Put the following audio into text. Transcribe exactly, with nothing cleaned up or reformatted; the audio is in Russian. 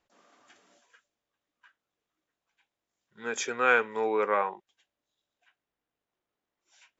начинаем новый раунд